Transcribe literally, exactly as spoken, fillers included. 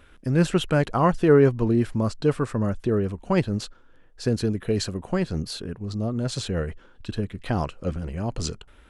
In this respect, our theory of belief must differ from our theory of acquaintance, since in the case of acquaintance it was not necessary to take account of any opposite.